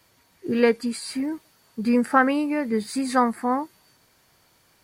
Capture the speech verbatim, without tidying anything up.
Il est issu d'une famille de six enfants.